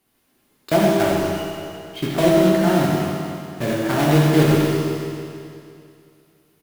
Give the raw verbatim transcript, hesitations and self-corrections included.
Sometimes she told him calmly that a pound of billies